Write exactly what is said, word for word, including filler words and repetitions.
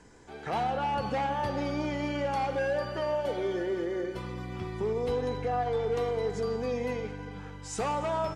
体に当てて振り返れずにその